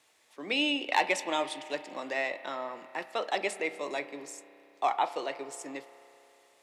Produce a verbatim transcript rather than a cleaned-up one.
For me, I guess when I was reflecting on that, um, I felt, I guess they felt like it was, or I felt like it was significant.